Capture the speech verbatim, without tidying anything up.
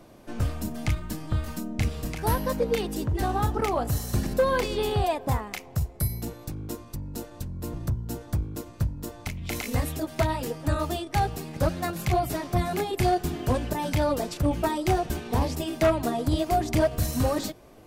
Как ответить на вопрос, кто же это? Наступает Новый год, кто к нам с посохом идет? Он про елочку поет, каждый дома его ждет. Может